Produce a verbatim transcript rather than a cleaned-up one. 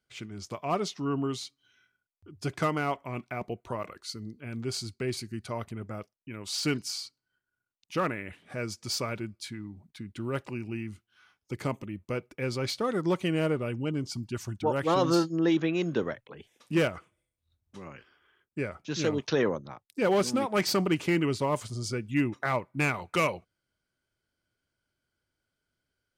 is the oddest rumors to come out on Apple products. And, and this is basically talking about, you know, since Johnny has decided to, to directly leave the company. But as I started looking at it, I went in some different directions. Well, rather than leaving indirectly. Yeah. Right. Yeah. Just so know. we're clear on that. Yeah. Well, it's not like somebody came to his office and said, you out now, go.